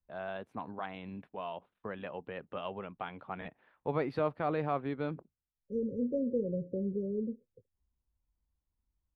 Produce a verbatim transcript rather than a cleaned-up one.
Uh, it's not rained, well, for a little bit, but I wouldn't bank on it. What about yourself, Callie? How have you been? Um, I've been good. I've been good.